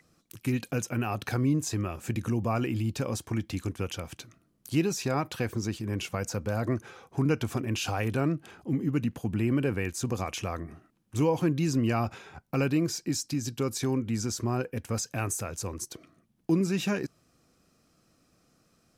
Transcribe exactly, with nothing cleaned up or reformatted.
gilt als eine Art Kaminzimmer für die globale Elite aus Politik und Wirtschaft. Jedes Jahr treffen sich in den Schweizer Bergen Hunderte von Entscheidern, um über die Probleme der Welt zu beratschlagen. So auch in diesem Jahr. Allerdings ist die Situation dieses Mal etwas ernster als sonst. Unsicher ist